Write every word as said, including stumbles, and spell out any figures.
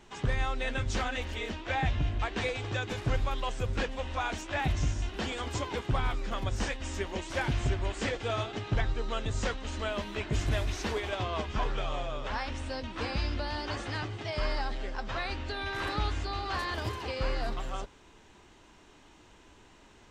Down and I'm trying to get back. I gave Doug a grip, I lost a flip for five stacks. Yeah, I'm talking five comma six zero shot zeros. Hit up, back to running circles round niggas. Now we squared up. Hold up. Life's a game, but it's not fair. I break the rules, so I don't care. Uh-huh.